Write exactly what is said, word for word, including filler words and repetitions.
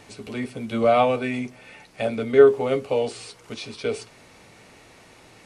It's a belief in duality, and the miracle impulse, which is just